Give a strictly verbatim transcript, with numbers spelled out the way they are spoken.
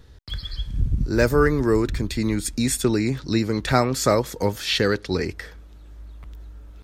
Levering Road continues easterly, leaving town south of Sherritt Lake.